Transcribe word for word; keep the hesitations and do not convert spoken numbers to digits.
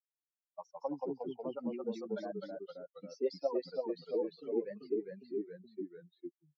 els cònsols poden viure lliurement i cessa la presumpció de supervivència.